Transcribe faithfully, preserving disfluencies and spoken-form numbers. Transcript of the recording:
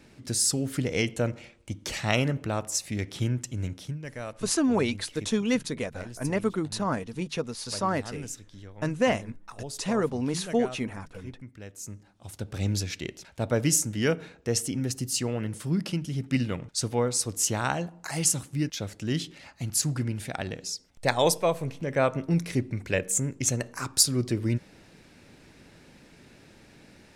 There's so viele Eltern, die keinen Platz für ihr Kind in den Kindergarten. For some weeks, the two lived together and never grew tired of each other's society. And then a terrible misfortune happened. Auf der Bremse steht. Dabei wissen wir, dass die Investition in frühkindliche Bildung sowohl sozial als auch wirtschaftlich ein Zugewinn für alle ist. Der Ausbau von Kindergarten und Krippenplätzen ist eine absolute Win.